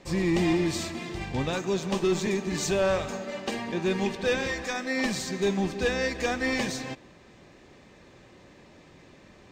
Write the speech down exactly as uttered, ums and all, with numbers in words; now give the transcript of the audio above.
Μονάχος μου το ζήτησα και δεν μου φταίει κανείς, δεν μου φταίει κανείς.